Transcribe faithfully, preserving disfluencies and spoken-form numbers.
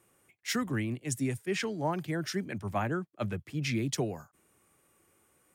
TruGreen is the official lawn care treatment provider of the P G A Tour.